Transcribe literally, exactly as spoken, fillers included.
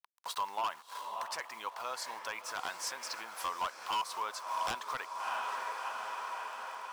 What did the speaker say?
online, protecting your personal data and sensitive info like passwords and credit